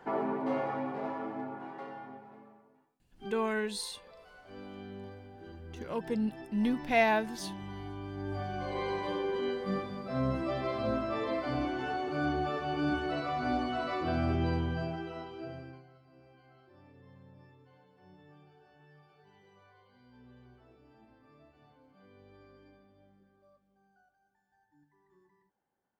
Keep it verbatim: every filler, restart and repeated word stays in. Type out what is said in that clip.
Doors to open new paths.